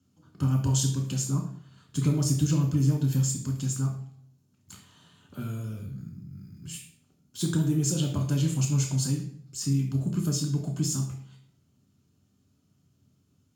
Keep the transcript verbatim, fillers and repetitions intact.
par rapport à ce podcast-là. En tout cas, moi, c'est toujours un plaisir de faire ces podcasts-là. Euh, ceux qui ont des messages à partager, franchement, je conseille. C'est beaucoup plus facile, beaucoup plus simple.